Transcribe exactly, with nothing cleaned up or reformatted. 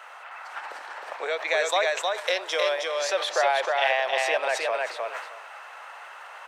We hope you guys, hope like, you guys like, enjoy, enjoy subscribe, subscribe, and we'll see you on the next one.